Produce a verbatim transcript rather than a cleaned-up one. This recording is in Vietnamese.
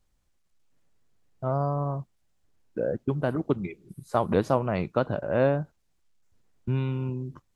Nó để chúng ta rút kinh nghiệm sau để sau này có thể ừm,